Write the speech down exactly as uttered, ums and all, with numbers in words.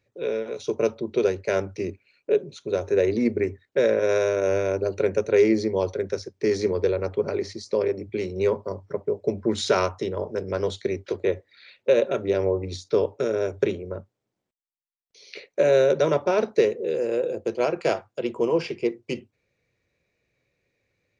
ehm, soprattutto dai canti ehm, scusate, dai libri, ehm, dal trentatreesimo al trentasettesimo della Naturalis Historia di Plinio, no, proprio compulsati, no, nel manoscritto che, ehm, abbiamo visto, ehm, prima. Ehm, da una parte, ehm, Petrarca riconosce che pi